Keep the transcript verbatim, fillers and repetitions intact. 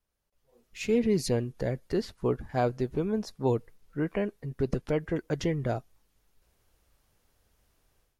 She reasoned that this would have the women's vote written into the federal agenda.